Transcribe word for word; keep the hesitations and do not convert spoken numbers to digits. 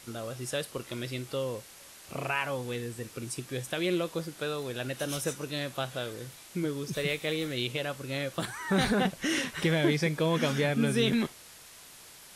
andaba así, ¿sabes? Porque me siento raro, güey, desde el principio. Está bien loco ese pedo, güey. La neta no sé por qué me pasa, güey. Me gustaría que alguien me dijera por qué me pasa. Que me avisen cómo cambiarlo. Sí,